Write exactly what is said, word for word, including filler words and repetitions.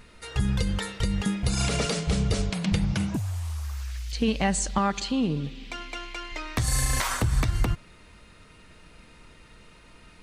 T S R Team.